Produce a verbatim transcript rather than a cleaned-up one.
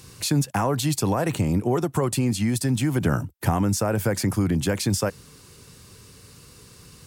allergies to lidocaine or the proteins used in Juvederm. Common side effects include injection site.